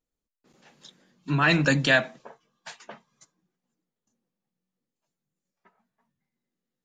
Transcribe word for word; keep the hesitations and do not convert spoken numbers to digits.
Mind the Gap.